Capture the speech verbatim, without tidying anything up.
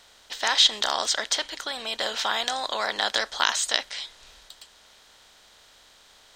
Fashion dolls are typically made of vinyl or another plastic.